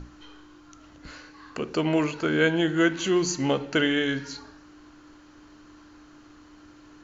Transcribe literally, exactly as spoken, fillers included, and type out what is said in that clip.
потому что я не хочу смотреть